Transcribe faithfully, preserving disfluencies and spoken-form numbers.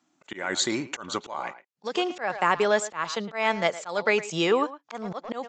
G I C terms apply. Looking for a fabulous fashion brand that celebrates you? And look no